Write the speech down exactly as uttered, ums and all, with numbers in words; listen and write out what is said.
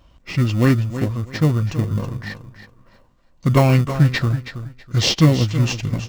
She is waiting for her children to emerge. The dying creature is still of use to them.